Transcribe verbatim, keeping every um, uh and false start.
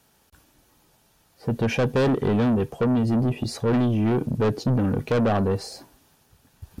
Cette chapelle est l'un des premiers édifices religieux bâtis dans le Cabardès.